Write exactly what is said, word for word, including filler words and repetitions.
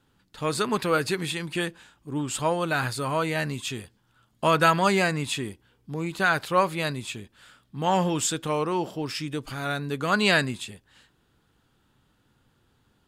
تازه متوجه میشیم که روزها و لحظه ها یعنی چه، آدم ها یعنی چه، محیط اطراف یعنی چه، ماه و ستاره و خورشید و پرندگان یعنی چه.